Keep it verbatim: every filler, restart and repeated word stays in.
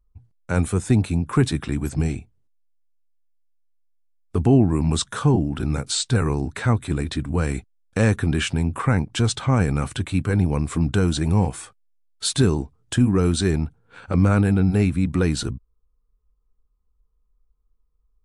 and for thinking critically with me. The ballroom was cold in that sterile, calculated way, air conditioning cranked just high enough to keep anyone from dozing off. Still, two rows in, a man in a navy blazer